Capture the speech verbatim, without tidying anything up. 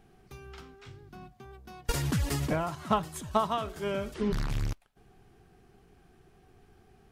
Ja, Tanrım.